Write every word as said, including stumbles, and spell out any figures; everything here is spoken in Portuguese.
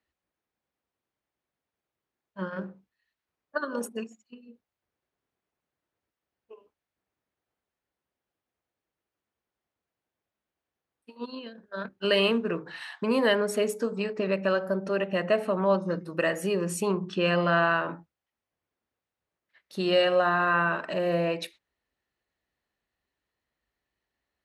Tá. Ah, não sei se sim, aham, lembro. Menina, eu não sei se tu viu, teve aquela cantora que é até famosa do Brasil, assim, que ela, que ela, é, tipo,